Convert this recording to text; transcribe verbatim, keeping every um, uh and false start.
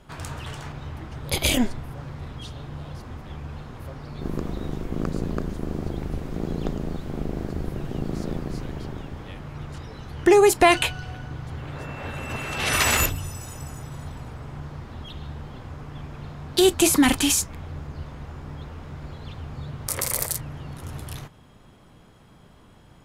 Blue is back. Eat this, Smarties.